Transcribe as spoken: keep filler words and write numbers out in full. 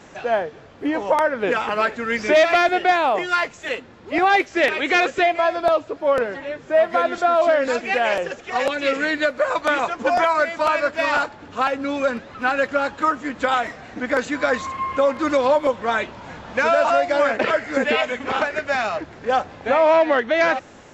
Say, be a part of it. Yeah, I like to ring the Saved by the Bell. He likes it. He likes it. We got a Saved by the Bell supporter. Saved by the Bell awareness day. I want to ring the bell bell. The bell at five o'clock, high noon, and nine o'clock curfew time because you guys don't do the homework right. No so that's homework. Why I got a curfew at nine o'clock. Saved by the Bell. Yeah. No homework. They got